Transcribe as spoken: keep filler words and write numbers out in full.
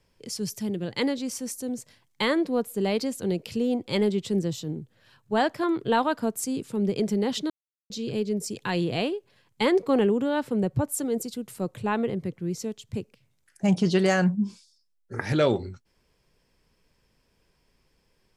sustainable energy systems, and what's the latest on a clean energy transition. Welcome Laura Cozzi from the International Energy Agency I E A and Gunnar Luderer from the Potsdam Institute for Climate Impact Research, P I C. Thank you, Julianne. Hello.